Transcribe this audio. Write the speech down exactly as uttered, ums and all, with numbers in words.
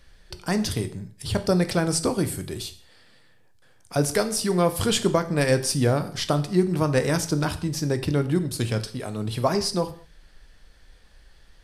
eintreten. Ich habe da eine kleine Story für dich. Als ganz junger, frisch gebackener Erzieher stand irgendwann der erste Nachtdienst in der Kinder- und Jugendpsychiatrie an und ich weiß noch,